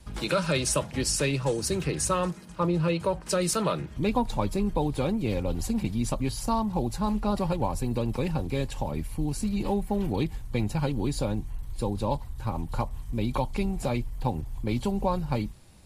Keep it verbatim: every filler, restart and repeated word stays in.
而家係十月四號星期三，下面係國際新聞。美國財政部長耶倫星期二十月三號參加咗喺華盛頓舉行嘅財富 C E O 峰會，並且喺會上做咗談及美國經濟同美中關係